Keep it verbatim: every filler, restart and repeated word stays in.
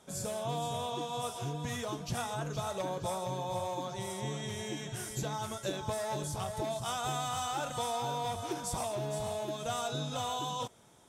سال بیان کربلا بانی جمع با صفا ارباب سار الله